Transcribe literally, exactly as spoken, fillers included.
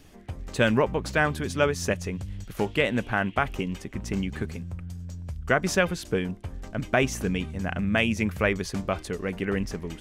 Turn Rockbox down to its lowest setting before getting the pan back in to continue cooking. Grab yourself a spoon and baste the meat in that amazing flavoursome butter at regular intervals.